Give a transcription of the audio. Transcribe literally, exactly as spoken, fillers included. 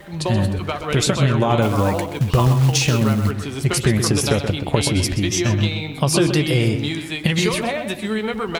There's certainly a lot of like bone-chilling experiences throughout the course of this piece. And also did a interview. Show of hands if you remember.